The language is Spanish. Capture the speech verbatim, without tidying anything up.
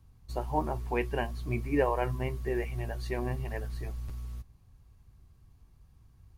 sajona fue transmitida oralmente de generación en generación.